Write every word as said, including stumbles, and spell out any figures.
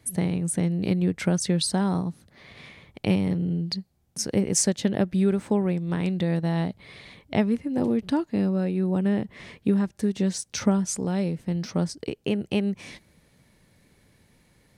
things, and, and you trust yourself. And it's such an, a beautiful reminder that everything that we're talking about, you wanna, you have to just trust life and trust in, in,